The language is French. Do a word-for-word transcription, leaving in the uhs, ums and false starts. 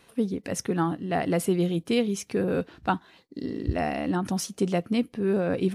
parce que la, la, la sévérité risque, enfin, la, l'intensité de l'apnée peut euh,